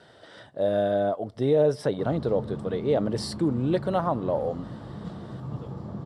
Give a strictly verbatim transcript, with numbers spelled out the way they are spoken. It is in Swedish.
Eh, och det säger han inte rakt ut vad det är, men det skulle kunna handla om